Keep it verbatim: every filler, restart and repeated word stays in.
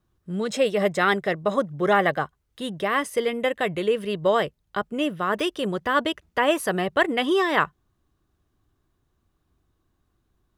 मुझे यह जानकर बहुत बुरा लगा कि गैस सिलेंडर का डिलीवरी बॉय अपने वादे के मुताबिक तय समय पर नहीं आया।